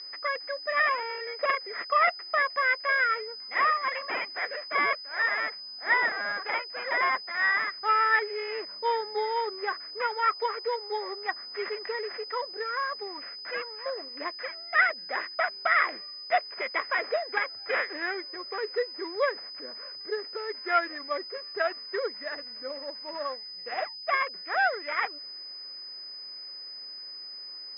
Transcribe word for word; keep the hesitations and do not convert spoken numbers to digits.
Biscoito pra eles é biscoito pra papagaio. Não alimenta as estátuas. Ah, vem pirata. Olhe, o múmia. Não acorde o múmia. Dizem que eles ficam bravos. Que múmia, que nada. Papai, o que você tá fazendo aqui? Eu tô fazendo ossa. Preparando uma ditadura nova. Ditadura?